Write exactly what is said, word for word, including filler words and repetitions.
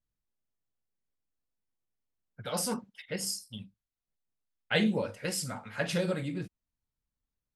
انت اصلا تحس، ايوه تحس ما ما حدش هيقدر يجيب